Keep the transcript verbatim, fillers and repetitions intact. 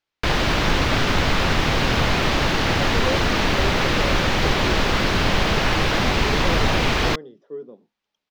Journey through them.